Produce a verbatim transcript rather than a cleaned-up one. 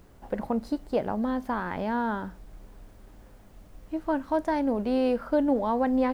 เป็นคนขี้เกียจแล้วมาสายอ่ะพี่เฟิร์นเข้าใจหนูดีคือหนูอะวันนี้